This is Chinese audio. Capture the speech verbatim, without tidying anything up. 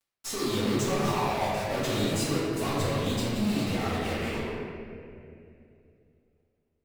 自营村好，而这一次早就已经一点儿也没有。